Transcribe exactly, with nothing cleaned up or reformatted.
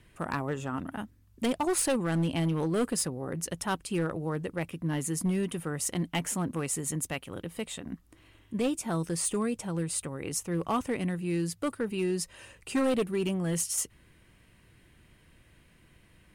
for our genre. They also run the annual Locus Awards, a top-tier award that recognizes new, diverse, and excellent voices in speculative fiction. They tell the storyteller's stories through author interviews, book reviews, curated reading lists,